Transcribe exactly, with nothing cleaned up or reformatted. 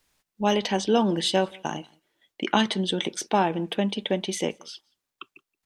While it has long the shelf life, the items will expire in twenty twenty-six.